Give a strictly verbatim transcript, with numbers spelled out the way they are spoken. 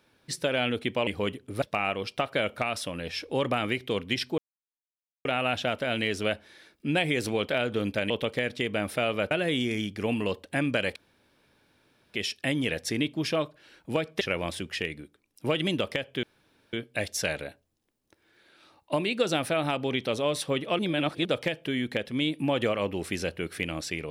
miniszterelnöki palota, hogy páros Tucker Carlson és Orbán Viktor diskurálását elnézve nehéz volt eldönteni, ott a kertjében felvett elejéig romlott emberek és ennyire cinikusak, vagy tényleg van szükségük, vagy mind a kettő egyszerre. Ami igazán felháborít az az, hogy annyimenek mind a kettőjüket mi magyar adófizetők finanszírozzuk.